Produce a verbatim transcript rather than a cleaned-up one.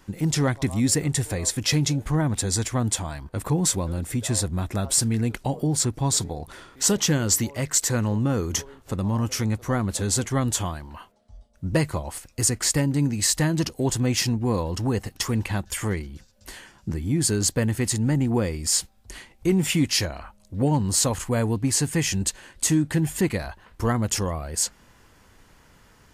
An interactive user interface for changing parameters at runtime. Of course, well-known features of MATLAB Simulink are also possible, such as the external mode for the monitoring of parameters at runtime. Beckhoff is extending the standard automation world with TwinCAT three. The users benefit in many ways. In future, one software will be sufficient to configure, parameterize,